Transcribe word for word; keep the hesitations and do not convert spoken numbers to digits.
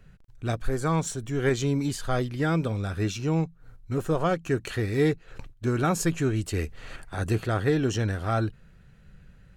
La présence du régime israélien dans la région ne fera que créer de l'insécurité, a déclaré le général.